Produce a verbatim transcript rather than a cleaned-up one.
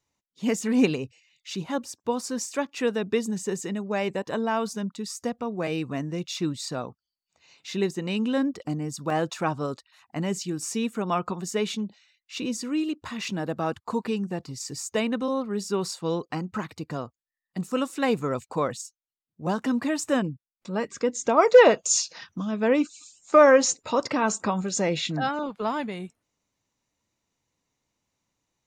Yes, really. She helps bosses structure their businesses in a way that allows them to step away when they choose so. She lives in England and is well-travelled, and as you'll see from our conversation, she is really passionate about cooking that is sustainable, resourceful and practical. And full of flavour, of course. Welcome, Kirsten. Let's get started. My very first podcast conversation. Oh, blimey.